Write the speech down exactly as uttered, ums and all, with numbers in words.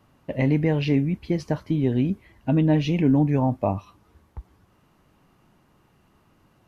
Elle hébergeait huit pièces d'artillerie aménagées le long du rempart.